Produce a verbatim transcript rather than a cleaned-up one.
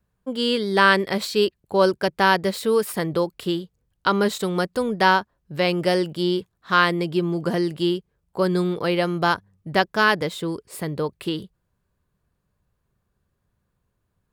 ꯒꯤ ꯂꯥꯟ ꯑꯁꯤ ꯀꯣꯜꯀꯇꯥꯗꯁꯨ ꯁꯟꯗꯣꯛꯈꯤ ꯑꯃꯁꯨꯡ ꯃꯇꯨꯡꯗ ꯕꯦꯡꯒꯜꯒꯤ ꯍꯥꯟꯅꯒꯤ ꯃꯨꯘꯜꯒꯤ ꯀꯣꯅꯨꯡ ꯑꯣꯏꯔꯝꯕ ꯗꯛꯀꯥꯗꯁꯨ ꯁꯟꯗꯣꯛꯈꯤ꯫